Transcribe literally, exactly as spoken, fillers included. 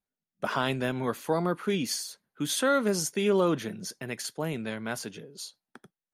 Behind them were former priests who serve as theologians and explain their messages.